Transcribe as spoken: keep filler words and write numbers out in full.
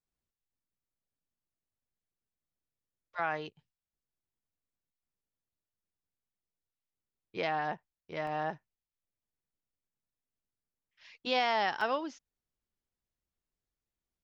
Right. Yeah. Yeah. Yeah. I've always